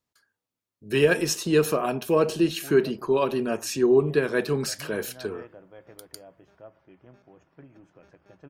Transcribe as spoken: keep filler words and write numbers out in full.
Wer ist hier verantwortlich für die Koordination der Rettungskräfte?